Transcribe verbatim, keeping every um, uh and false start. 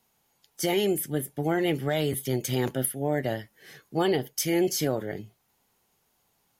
James was born and raised in Tampa, Florida, one of ten children.